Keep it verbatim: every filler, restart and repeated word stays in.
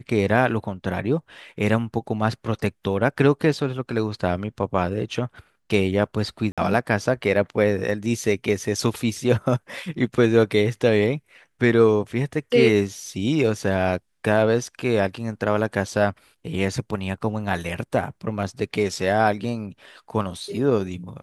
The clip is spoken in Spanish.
que era lo contrario, era un poco más protectora. Creo que eso es lo que le gustaba a mi papá, de hecho, que ella pues cuidaba la casa, que era pues, él dice que ese es su oficio y pues ok, está bien. Pero fíjate Sí, que sí, o sea, cada vez que alguien entraba a la casa, ella se ponía como en alerta, por más de que sea alguien conocido, digo.